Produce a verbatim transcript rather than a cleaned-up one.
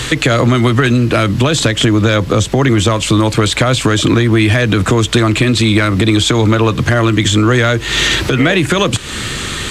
I think, uh, I mean, we've been uh, blessed actually with our, our sporting results for the North West Coast recently. We had, of course, Dion Kenzie uh, getting a silver medal at the Paralympics in Rio, but Maddie Phillips